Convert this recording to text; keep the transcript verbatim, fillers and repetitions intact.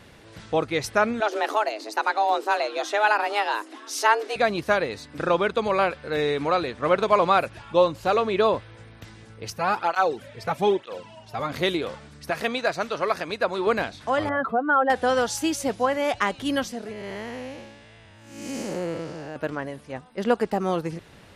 Porque están los mejores. Está Paco González, Joseba Larrañaga, Santi Cañizares, Roberto Molar, eh, Morales, Roberto Palomar, Gonzalo Miró, está Arauz, está Fouto, está Evangelio, está Gemita Santos. Hola Gemita, muy buenas. Hola Juanma, hola a todos. Sí se puede, aquí no se ríe. Permanencia. Es lo que estamos diciendo.